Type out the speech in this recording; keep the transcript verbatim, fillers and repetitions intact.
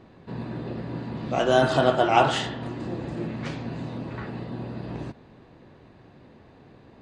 بعد أن خلق العرش